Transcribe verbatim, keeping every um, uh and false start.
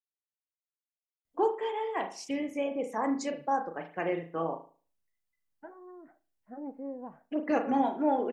ここから修税で さんじゅっパーセント とか引かれると、ああ、さんじゅうは。とかもう、もう